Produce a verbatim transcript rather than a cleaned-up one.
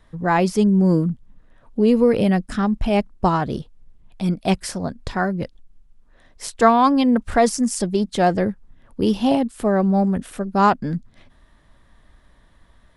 rising moon, we were in a compact body, an excellent target. Strong in the presence of each other, we had for a moment forgotten